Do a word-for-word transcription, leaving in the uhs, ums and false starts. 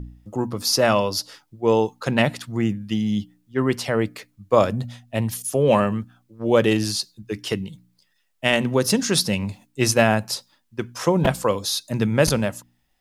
group of cells will connect with the ureteric bud and form what is the kidney. And what's interesting is that the pronephros and the mesonephros